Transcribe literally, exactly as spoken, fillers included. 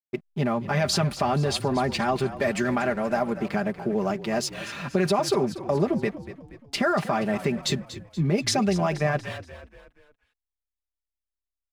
It, you know, I have some fondness for my childhood bedroom. I don't know, that would be kind of cool, I guess. But it's also a little bit terrifying, I think, to make something like that